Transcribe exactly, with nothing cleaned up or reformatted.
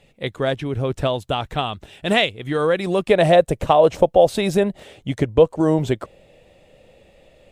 at graduate hotels dot com. And hey, if you're already looking ahead to college football season, you could book rooms at